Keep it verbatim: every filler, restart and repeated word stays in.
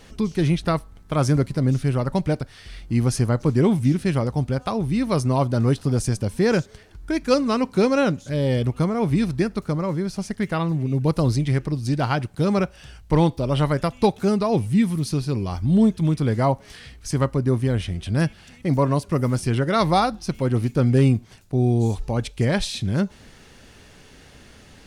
tudo que a gente está trazendo aqui também no Feijoada Completa. E você vai poder ouvir o Feijoada Completa ao vivo às nove da noite, toda sexta-feira, clicando lá no câmera, é, no câmera ao vivo, dentro do câmera ao vivo, é só você clicar lá no, no botãozinho de reproduzir da Rádio Câmara, pronto, ela já vai estar tocando ao vivo no seu celular. Muito, muito legal, você vai poder ouvir a gente, né? Embora o nosso programa seja gravado, você pode ouvir também por podcast, né?